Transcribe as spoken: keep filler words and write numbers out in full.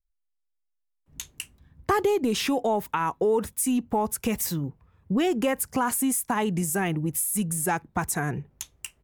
Tade dey show off her old teapot kettle wey get classy style design with zigzag pattern.